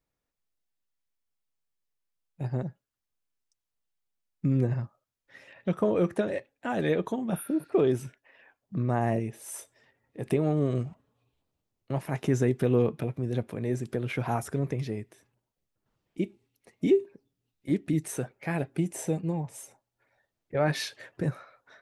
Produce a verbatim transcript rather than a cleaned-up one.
Aham. Não. Eu como eu tam olha, eu como bastante coisa, mas eu tenho um uma fraqueza aí pelo pela comida japonesa e pelo churrasco, não tem jeito. E e e pizza. Cara, pizza, nossa, eu acho